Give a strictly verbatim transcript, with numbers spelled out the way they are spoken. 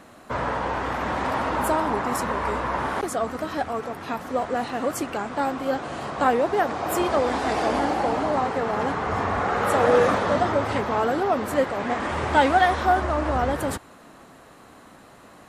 爭好啲先好啲。其實我覺得喺外國拍 vlog 咧係好似簡單啲啦，但係如果俾人知道你係講緊廣東話嘅話咧，就會覺得好奇怪啦，因為唔知你講咩。但係如果你喺香港嘅話咧，就